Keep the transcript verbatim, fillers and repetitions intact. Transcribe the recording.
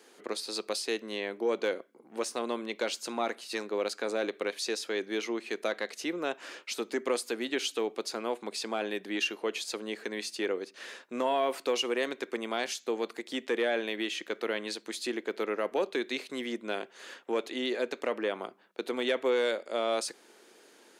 Просто за последние годы в основном, мне кажется, маркетингово рассказали про все свои движухи так активно, что ты просто видишь, что у пацанов максимальный движ, и хочется в них инвестировать. Но в то же время ты понимаешь, что вот какие-то реальные вещи, которые они запустили, которые работают, их не видно. Вот, и это проблема. Поэтому я бы... Э,